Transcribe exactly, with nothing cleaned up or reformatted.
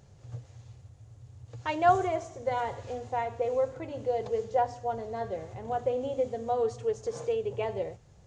I noticed that, in fact, they were pretty good with just one another, and what they needed the most was to stay together.